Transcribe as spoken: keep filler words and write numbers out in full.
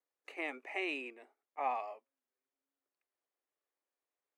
campaign uh,